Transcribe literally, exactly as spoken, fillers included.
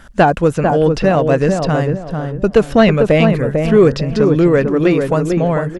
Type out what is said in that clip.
That was an that old was tale, an old by, this tale by this time, but the flame, but the of, flame anger of anger threw it into lurid relief once more.